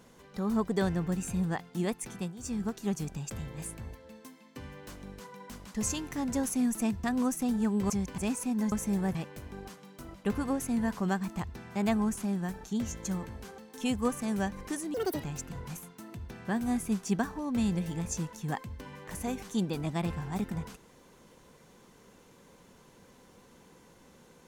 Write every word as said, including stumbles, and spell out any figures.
東北道上り線は岩槻でにじゅうごキロ渋滞しています。都心環状線を線さん号線よん号渋滞、全線の線はない。ろく号線は駒形、なな号線は錦糸町、きゅう号線は福住まで渋滞しています。湾岸線千葉方面への東行きは葛西付近で流れが悪くなっています。